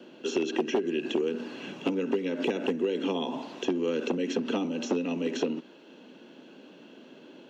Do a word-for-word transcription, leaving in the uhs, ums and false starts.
has contributed to it. I'm going to bring up Captain Greg Hall to uh, to make some comments, and then I'll make some